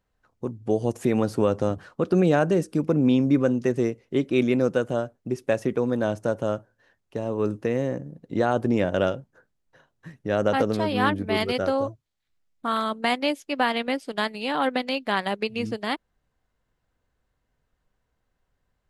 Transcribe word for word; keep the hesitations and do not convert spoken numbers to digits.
और बहुत फेमस हुआ था। और तुम्हें याद है इसके ऊपर मीम भी बनते थे। एक एलियन होता था, डिस्पेसिटो में नाचता था। क्या बोलते हैं, याद नहीं आ रहा। याद आता तो मैं अच्छा तुम्हें यार, जरूर मैंने तो, बताता। हाँ मैंने इसके बारे में सुना नहीं है और मैंने एक गाना भी नहीं हम्म। सुना है।